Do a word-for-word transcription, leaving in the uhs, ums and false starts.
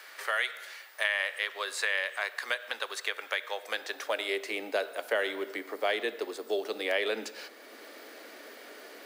Ferry. Uh, it was uh, a commitment that was given by government in twenty eighteen that a ferry would be provided. There was a vote on the island.